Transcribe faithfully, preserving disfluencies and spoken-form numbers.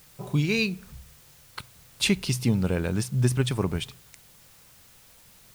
cu ei, ce chestiuni rele? Despre ce vorbești?